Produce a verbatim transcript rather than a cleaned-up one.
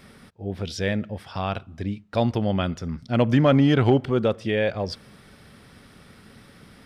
over zijn of haar drie kantelmomenten. En op die manier hopen we dat jij als